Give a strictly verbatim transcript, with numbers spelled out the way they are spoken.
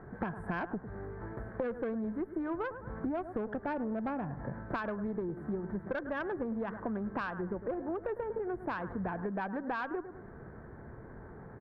Passado? Eu sou Inês Silva e eu sou Catarina Barata. Para ouvir esse e outros programas, enviar comentários ou perguntas, entre no site w w w